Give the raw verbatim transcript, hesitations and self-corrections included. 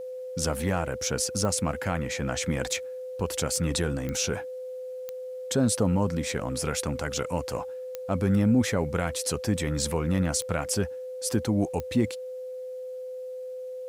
za wiarę przez zasmarkanie się na śmierć podczas niedzielnej mszy. Często modli się on zresztą także o to, aby nie musiał brać co tydzień zwolnienia z pracy z tytułu opieki